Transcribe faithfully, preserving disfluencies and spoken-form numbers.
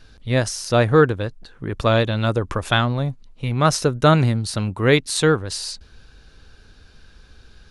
"Yes, I heard of it," replied another profoundly. "He must have done him some great service."